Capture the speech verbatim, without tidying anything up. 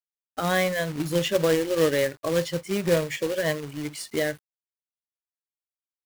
Aynen. İzoş'a bayılır oraya. Alaçatı'yı görmüş olur hem lüks bir yer.